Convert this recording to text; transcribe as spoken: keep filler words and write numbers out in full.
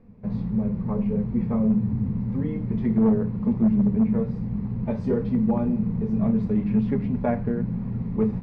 My project, we found three particular conclusions of interest. S C R T one is an understudy transcription factor with